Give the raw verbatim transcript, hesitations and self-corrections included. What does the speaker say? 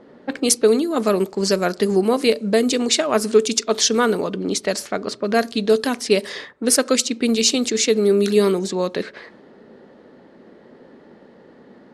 jak nie spełniła warunków zawartych w umowie, będzie musiała zwrócić otrzymaną od Ministerstwa Gospodarki dotację w wysokości pięćdziesiąt siedem milionów złotych.